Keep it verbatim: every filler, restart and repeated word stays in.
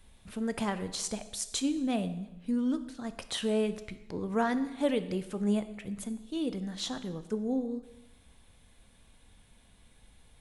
From the carriage steps two men who looked like tradespeople ran hurriedly from the entrance and hid in the shadow of the wall.